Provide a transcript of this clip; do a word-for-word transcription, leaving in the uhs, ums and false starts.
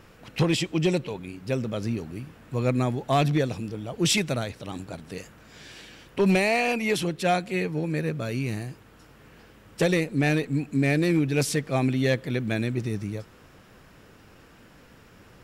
थोड़ी सी उजलत हो गई, जल्दबाजी हो गई, वगरना वो आज भी अल्हम्दुलिल्लाह उसी तरह एहतराम करते हैं। तो मैं ये सोचा कि वो मेरे भाई हैं, चले मैंने मैंने भी उजलत से काम लिया, क्लिप मैंने भी दे दिया।